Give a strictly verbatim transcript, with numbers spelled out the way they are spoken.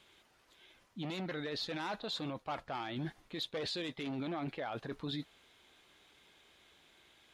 I membri del Senato sono part-time, che spesso detengono anche altre posizioni.